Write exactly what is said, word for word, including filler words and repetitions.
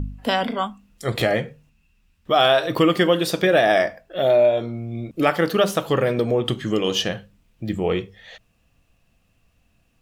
Terra. Ok. Beh, quello che voglio sapere è um, la creatura sta correndo molto più veloce di voi.